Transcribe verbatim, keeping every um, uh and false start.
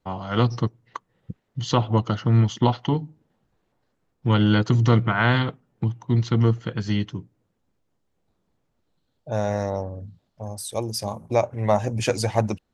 علاقتك بصاحبك عشان مصلحته، ولا تفضل معاه وتكون سبب في أذيته؟ آه آه السؤال ده صعب. لا، ما أحبش أذي حد